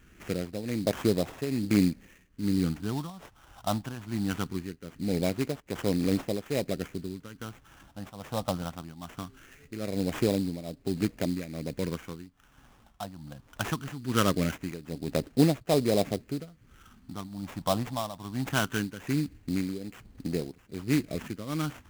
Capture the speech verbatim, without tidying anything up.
però es da una inversió de cent vint milions d'euros amb tres línies de projectes molt bàsiques, que són la instal·lació de plaques fotovoltaiques, la instal·lació de calderes de biomassa i la renovació de l'enllumenat públic canviant el vapor de sodi a llum L E D. Això què suposarà quan estigui executat? Un estalvi a la factura del municipalisme de la província de trenta-cinc milions d'euros. És a dir, els ciutadans